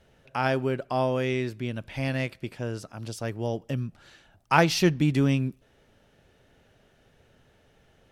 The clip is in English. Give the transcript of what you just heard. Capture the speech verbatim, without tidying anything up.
I would always be in a panic because I'm just like, well, am, I should be doing